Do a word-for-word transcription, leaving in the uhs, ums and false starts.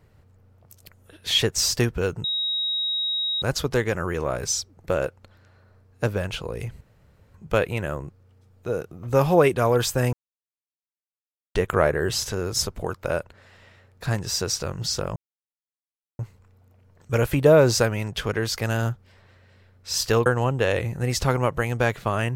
shit's stupid. That's what they're going to realize, but eventually. But, you know, the the whole eight dollars thing, dick riders to support that kind of system, so. But if he does, I mean, Twitter's going to still turn one day. And then he's talking about bringing back Vine.